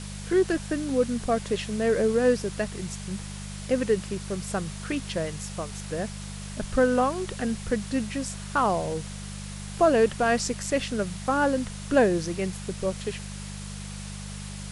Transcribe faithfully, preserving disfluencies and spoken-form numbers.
Through the thin wooden partition there arose at that instant, evidently from some creature ensconced there, a prolonged and prodigious howl, followed by a succession of violent blows against the partition.